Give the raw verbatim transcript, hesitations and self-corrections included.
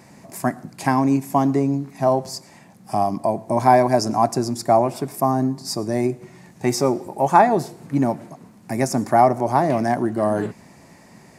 County funding helps. Um, Ohio has an autism scholarship fund, so they, they so Ohio's, you know, I guess I'm proud of Ohio in that regard.